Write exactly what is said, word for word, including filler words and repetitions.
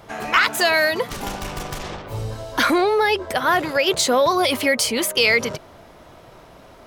My turn! Oh my god, Rachel, if you're too scared to do